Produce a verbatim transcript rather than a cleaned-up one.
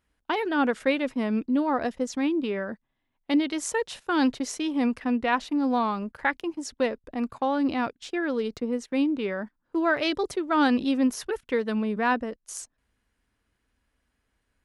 I am not afraid of him, nor of his reindeer, and it is such fun to see him come dashing along, cracking his whip and calling out cheerily to his reindeer, who are able to run even swifter than we rabbits.